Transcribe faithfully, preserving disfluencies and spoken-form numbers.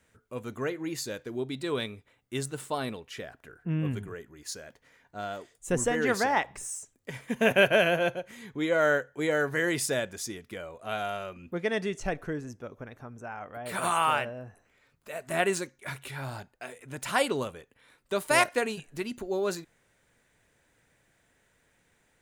of the Great Reset that we'll be doing is the final chapter mm. of the Great Reset. Uh, so send your Rex. we are we are very sad to see it go. Um, We're gonna do Ted Cruz's book when it comes out, right? God, the... that that is a oh God. Uh, the title of it, the fact yeah. that he did he put what was it?